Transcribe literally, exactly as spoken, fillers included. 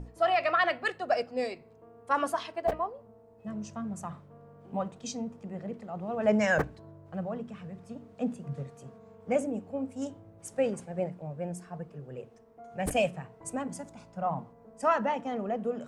سوري يا جماعه انا كبرت وبقيت نيرد. فاهمه صح كده يا مامي؟ لا مش فاهمه صح. ما قلتكيش ان انت تبقي غريبه الادوار ولا نيرد. انا بقول لك يا حبيبتي انت كبرتي، لازم يكون في سبيس ما بينك وما بين اصحابك الولاد، مسافه اسمها مسافه احترام، سواء بقى كان الولاد دول